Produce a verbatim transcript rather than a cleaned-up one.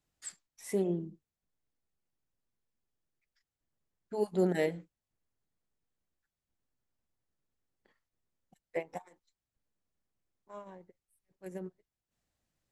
sim, tudo, né? Verdade. Ai, deve ser a coisa mais.